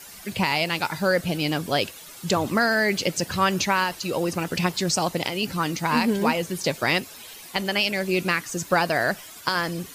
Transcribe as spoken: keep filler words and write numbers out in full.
Okay. And I got her opinion of like, don't merge. It's a contract. You always want to protect yourself in any contract. Mm-hmm. Why is this different? And then I interviewed Max's brother. Um,